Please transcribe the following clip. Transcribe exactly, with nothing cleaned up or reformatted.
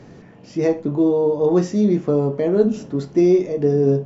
she had to go oversea with her parents to stay at the